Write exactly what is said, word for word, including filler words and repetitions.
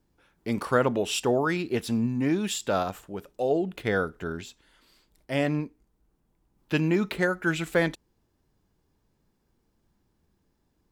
incredible story. It's new stuff with old characters, and the new characters are fantastic.